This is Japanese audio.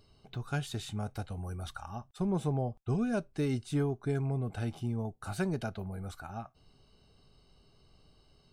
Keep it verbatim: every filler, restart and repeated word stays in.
溶かしてしまったと思いますか？そもそもどうやっていちおくえんもの大金を稼げたと思いますか？